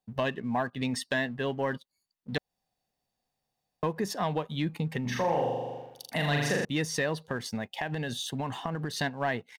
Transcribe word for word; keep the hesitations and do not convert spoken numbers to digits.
budget, marketing spent, billboards. Don't focus on what you can control. And like I said, be a salesperson. Like Kevin is one hundred percent right.